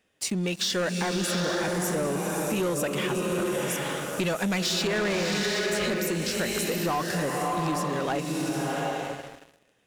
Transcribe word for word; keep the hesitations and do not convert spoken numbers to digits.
to make sure every single episode feels like it has a purpose? You know, am I sharing tips and tricks that y'all could use in your life?